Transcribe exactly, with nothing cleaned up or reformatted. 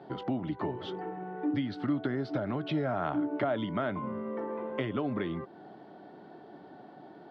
públicos. Disfrute esta noche a Calimán, el hombre